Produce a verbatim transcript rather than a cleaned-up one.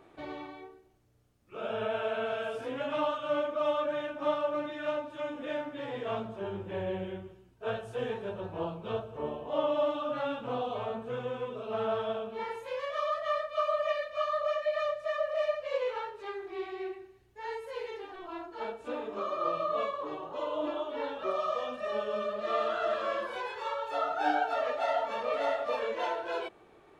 Blessing and honor, glory and power be unto him, be unto him, that sitteth upon the throne, and unto the Lamb. Blessing and honor, glory and power be unto him, be unto him, that sitteth upon the throne, and unto the Lamb.